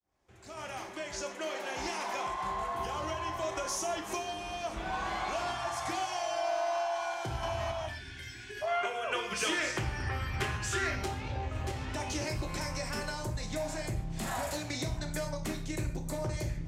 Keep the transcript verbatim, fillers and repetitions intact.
Carter, make some noise, Nayaka. Y'all ready for the cypher? Let's go! Going over shit, shit. 딱히 행복한 게 하나 없네 요새. 의미 없는 명언 그 길을 붓고네.